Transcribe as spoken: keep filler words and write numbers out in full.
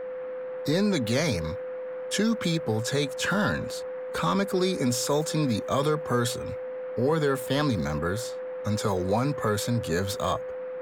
In the game, two people take turns comically insulting the other person or their family members until one person gives up.